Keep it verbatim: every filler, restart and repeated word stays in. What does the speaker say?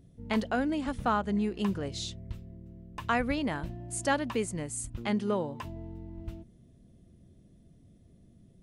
and only her father knew English. Irina studied business and law.